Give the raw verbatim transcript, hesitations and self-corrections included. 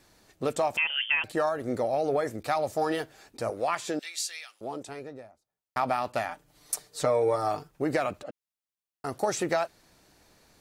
Lift off in the backyard. You can go all the way from California to Washington, D C on one tank of gas. How about that? So uh, we've got a, of course, you've got